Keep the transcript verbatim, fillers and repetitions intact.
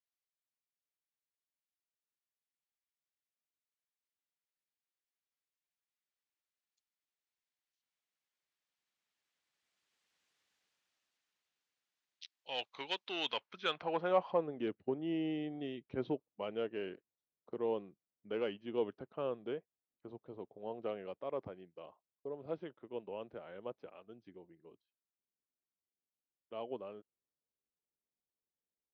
어 그것도 나쁘지 않다고 생각하는 게 본인이 계속 만약에 그런 '내가 이 직업을 택하는데 계속해서 공황장애가 따라다닌다.' 그러면 사실 그건 너한테 알맞지 않은 직업인 거지. 라고 나는